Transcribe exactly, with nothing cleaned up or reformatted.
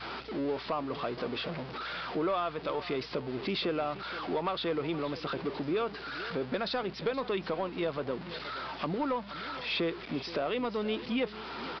הוא אף פעם לא חי איתה בשלום. הוא לא אהב את האופי ההסתברותי שלה, הוא אמר שאלוהים לא משחק בקוביות, ובין השאר עצבן אותו עיקרון אי הוודאות. אמרו לו שמצטערים אדוני, אי